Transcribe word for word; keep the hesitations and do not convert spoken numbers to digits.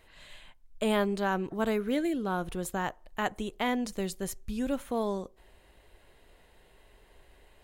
And um, what I really loved was that at the end, there's this beautiful